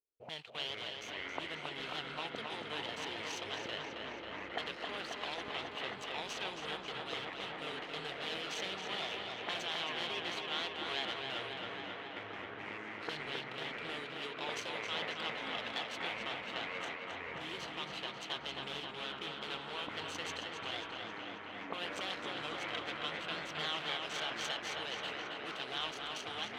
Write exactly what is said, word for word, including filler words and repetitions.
And where it is, even when you have multiple vertices selected. And of course, all functions also work in wave mode in the very same way as I already described erratic mode. In wave mode, you also find a couple of extra functions. These functions have been made working in a more consistent way. For example, most of the functions now have a subset switch, which allows to select